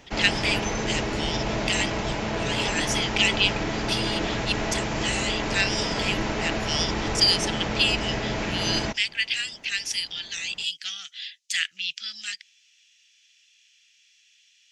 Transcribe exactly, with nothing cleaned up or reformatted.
ทั้งในรูปแบบของการปลดปล่อยสื่อการเรียนรู้ที่หยิบจับได้ทั้งในรูปแบบของสื่อสำนักพิมพ์หรือแม้กระทั่งทางสื่อออนไลน์เองก็จะมีเพิ่มมาก